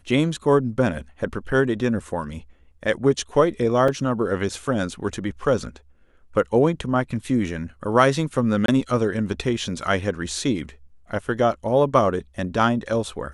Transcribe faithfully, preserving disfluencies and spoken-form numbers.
James Gordon Bennett had prepared a dinner for me, at which quite a large number of his friends were to be present, but owing to my confusion, arising from the many other invitations I had received, I forgot all about it and dined elsewhere.